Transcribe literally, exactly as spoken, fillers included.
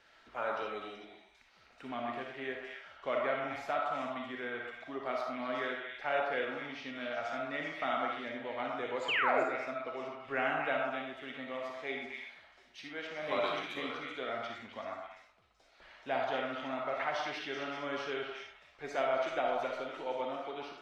پنجاه میلیون تو مملکتی که کارگر نهصد تومان میگیره، تو کوره پسخونه‌های ته تهرون میشینه، اصلا نمیفهمه که یعنی واقعا لباس برند اصلا به قول برند هم بودن یه طوری که انگار خیلی چی بهش میگن نیتیو دارن چیز میکنن، لهجه رو میخونن، بعد هشتش گرون نوعشه، پسر بچه دوازده ساله تو آبادان خودش